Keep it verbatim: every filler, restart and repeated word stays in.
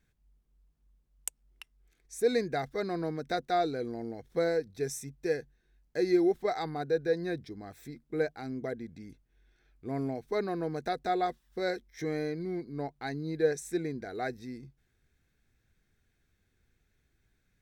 Silinda ƒe nɔnɔmetata le lɔlɔ̃ ƒe dzesi te eye woƒe amadede nye dzomafi kple aŋgbaɖiɖi. Lɔlɔ̃ ƒe nɔnɔmetata la ƒe tsyɔ̃enu nɔ anyi ɖe silinda la dzi.